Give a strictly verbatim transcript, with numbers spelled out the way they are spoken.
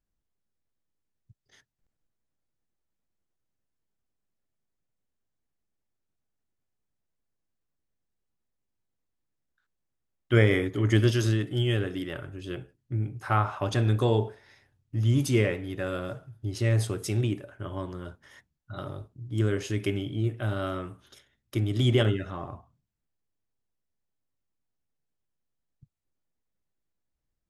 对，我觉得就是音乐的力量，就是嗯，它好像能够理解你的你现在所经历的，然后呢，呃，一个是给你一呃给你力量也好。